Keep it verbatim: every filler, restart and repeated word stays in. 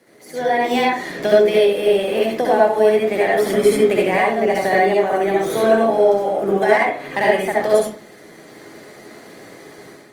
Ciudadanía, donde eh, esto va a poder entregar un servicio integral, donde la ciudadanía va a venir a un solo lugar a realizar todos